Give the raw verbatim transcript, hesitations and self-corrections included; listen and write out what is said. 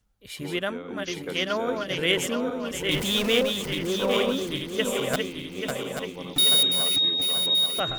शिबिरं केनो रेसिंग टीमे इत्यस्य